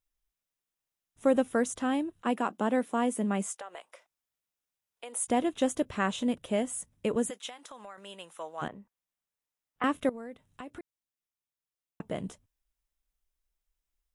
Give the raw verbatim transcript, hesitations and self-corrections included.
For the first time, I got butterflies in my stomach. Instead of just a passionate kiss, it was a gentle, more meaningful one. Afterward, I pre- happened.